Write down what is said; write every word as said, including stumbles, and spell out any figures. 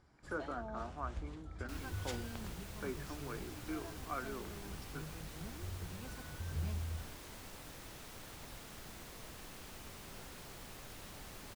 这段谈话经整理后被称为六二六四。